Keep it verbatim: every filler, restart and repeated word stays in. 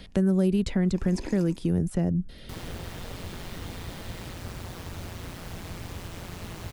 Then the lady turned to Prince Curlicue and said,